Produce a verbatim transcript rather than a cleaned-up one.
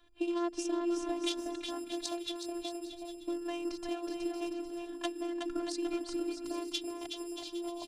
He had some sex remained till and then proceeded to